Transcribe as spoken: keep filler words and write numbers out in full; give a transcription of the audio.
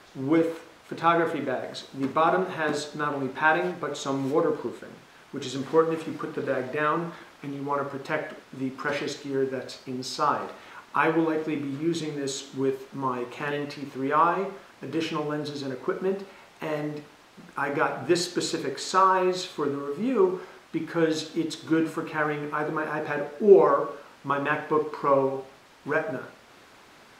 with photography bags. The bottom has not only padding, but some waterproofing, which is important if you put the bag down and you want to protect the precious gear that's inside. I will likely be using this with my Canon T three I, additional lenses and equipment, and I got this specific size for the review because it's good for carrying either my iPad or my MacBook Pro Retina.